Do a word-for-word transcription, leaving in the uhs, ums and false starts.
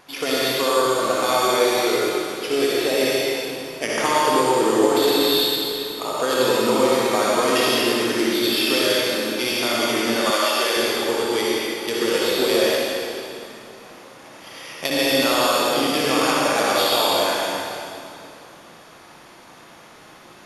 transfer from the highway to truly safe and comfortable for your horses. Uh, very little noise and vibration really reduces stress, and anytime we can minimize stress, of course we get rid of sweat. And then uh, you do not have to have a stall.